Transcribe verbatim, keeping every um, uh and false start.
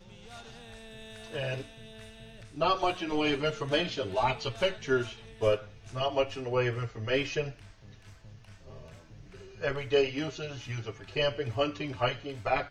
And not much in the way of information, lots of pictures, but not much in the way of information. Uh, everyday uses, use it for camping, hunting, hiking, back